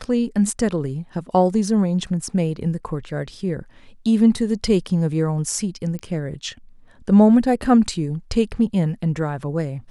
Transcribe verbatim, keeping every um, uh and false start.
quickly and steadily have all these arrangements made in the courtyard here, even to the taking of your own seat in the carriage. The moment I come to you, take me in and drive away.